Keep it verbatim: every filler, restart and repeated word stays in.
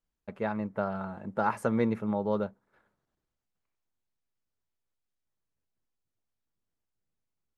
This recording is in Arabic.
يعني انت انت احسن مني في الموضوع ده.